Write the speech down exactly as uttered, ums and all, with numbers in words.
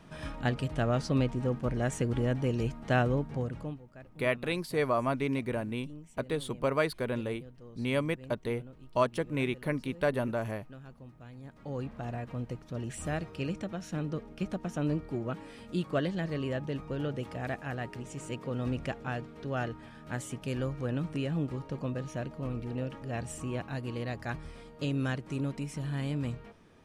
al que estaba sometido por la seguridad del Estado por convocar catering ਸੇਵਾਵਾਂ ਦੀ ਨਿਗਰਾਨੀ ਅਤੇ supervise ਕਰਨ ਲਈ ਨਿਯਮਿਤ ਅਤੇ ਔਚਕ ਨਿਰੀਖਣ ਕੀਤਾ ਜਾਂਦਾ ਹੈ। Nos acompaña hoy para contextualizar qué le está pasando, qué está pasando en Cuba y cuál es la realidad del pueblo de cara a la crisis económica actual. Así que los buenos días, un gusto conversar con Junior García Aguilera acá en Martí Noticias A M.